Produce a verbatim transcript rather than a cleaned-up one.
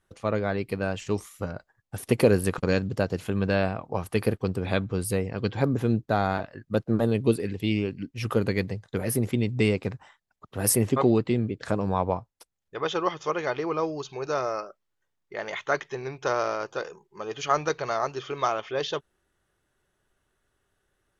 اتفرج عليه كده اشوف، آه، افتكر الذكريات بتاعت الفيلم ده، وافتكر كنت بحبه ازاي. انا كنت بحب الفيلم بتاع باتمان، الجزء اللي فيه جوكر ده جدا. كنت بحس ان فيه ندية كده، كنت بحس ان فيه طب قوتين بيتخانقوا مع بعض. يا باشا روح اتفرج عليه، ولو اسمه ايه ده يعني احتجت ان انت ت- ما لقيتوش عندك، انا عندي الفيلم على فلاشة.